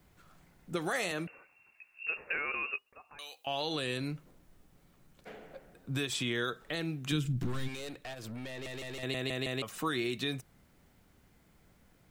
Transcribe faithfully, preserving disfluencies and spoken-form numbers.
the Rams all in this year and just bring in as many free agents